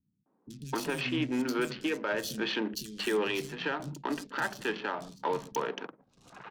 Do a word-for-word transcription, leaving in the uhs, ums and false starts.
Unterschieden wird hierbei zwischen theoretischer und praktischer Ausbeute.